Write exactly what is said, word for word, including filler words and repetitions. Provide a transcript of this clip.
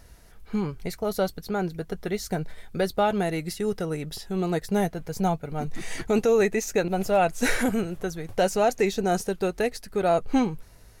Hmm, izklausās pēc manis, bet tad tur izskan bez pārmērīgas jūtelības. Un man liekas, nē, tad tas nav par mani. Un tūlīt izskan mans vārds. Tas bija tā svārstīšanās starp to tekstu, kurā, hmm,